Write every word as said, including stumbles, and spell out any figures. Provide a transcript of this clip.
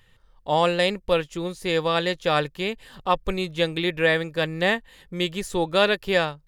Online परचून सेवा आह्‌ले चालकें अपनी जंगली ड्राइविंग कन्नै मिगी सोह्ग्गा रक्खेआ।